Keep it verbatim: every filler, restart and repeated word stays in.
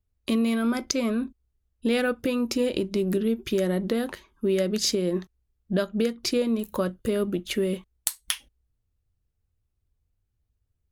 I nino matin liro piny tye I digri pyera adek wiye abicel dok byek tye ni kot pe obi cwe.